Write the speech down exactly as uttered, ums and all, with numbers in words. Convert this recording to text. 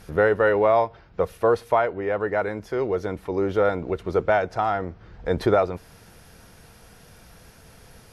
Very, very well. The first fight we ever got into was in Fallujah, and which was a bad time in two thousand